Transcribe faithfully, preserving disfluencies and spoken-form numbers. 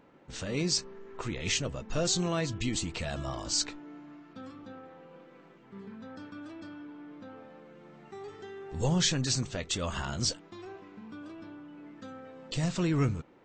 Phase: creation of a personalized beauty care mask. Wash and disinfect your hands. Carefully remove